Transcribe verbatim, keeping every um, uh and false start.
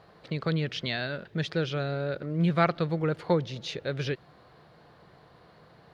Niekoniecznie. Myślę, że nie warto w ogóle wchodzić w życie.